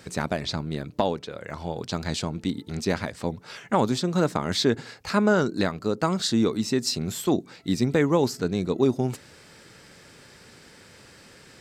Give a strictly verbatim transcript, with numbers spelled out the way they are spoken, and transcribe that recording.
甲板上面抱着，然后张开双臂迎接海风。让我最深刻的反而是他们两个当时有一些情愫已经被 Rose 的那个未婚